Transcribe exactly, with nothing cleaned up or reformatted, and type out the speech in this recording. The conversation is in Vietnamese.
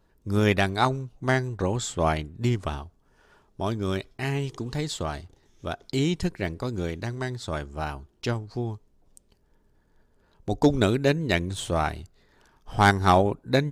Người đàn ông mang rổ xoài đi vào. Mọi người ai cũng thấy xoài và ý thức rằng có người đang mang xoài vào cho vua. Một cung nữ đến nhận xoài. Hoàng hậu đến